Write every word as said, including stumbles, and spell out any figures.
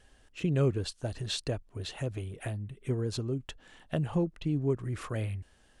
She noticed that his step was heavy and irresolute, and hoped he would refrain.